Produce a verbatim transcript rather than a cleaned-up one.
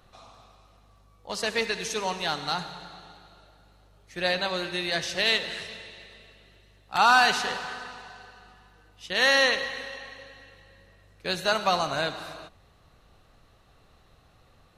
O sefih de düşür onun yanına. Küreğine böyle diyor, ya şeyh, ay şeyh, şeyh, gözlerim bağlanıp,